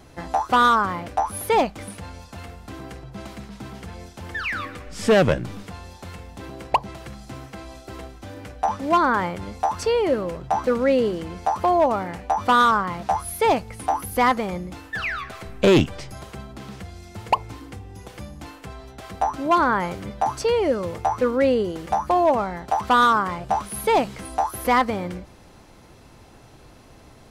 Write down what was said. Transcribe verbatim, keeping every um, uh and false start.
five, six, seven, one, two, three, four, five, six, seven, eight, one, two, three, four, five, six, seven,